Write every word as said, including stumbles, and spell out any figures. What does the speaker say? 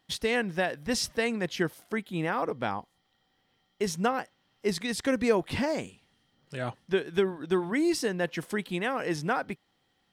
understand that this thing that you're freaking out about is not is it's going to be okay. Yeah. The the the reason that you're freaking out is not because